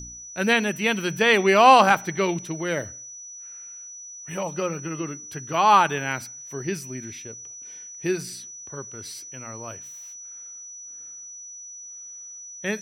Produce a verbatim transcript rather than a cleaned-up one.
And then at the end of the day, we all have to go to where? We all go to go to, to God and ask for His leadership, His purpose in our life. And